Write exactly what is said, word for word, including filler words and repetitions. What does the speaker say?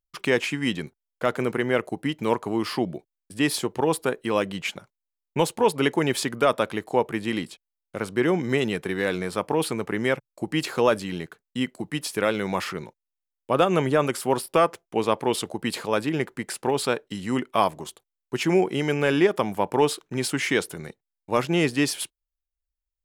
очевиден, как и, например, купить норковую шубу. Здесь все просто и логично. Но спрос далеко не всегда так легко определить. Разберем менее тривиальные запросы, например, купить холодильник и купить стиральную машину. По данным Яндекс.Вордстат, по запросу купить холодильник пик спроса июль-август. Почему именно летом, вопрос несущественный. Важнее здесь